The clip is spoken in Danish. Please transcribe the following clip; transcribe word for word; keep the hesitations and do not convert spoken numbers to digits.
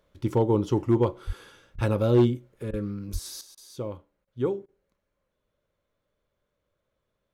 de foregående to klubber, han har været i. Øhm, så jo,